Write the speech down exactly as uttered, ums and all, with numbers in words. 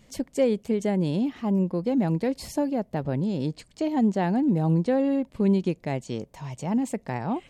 축제 이틀 전이 한국의 명절 추석이었다 보니 이 축제 현장은 명절 분위기까지 더하지 않았을까요?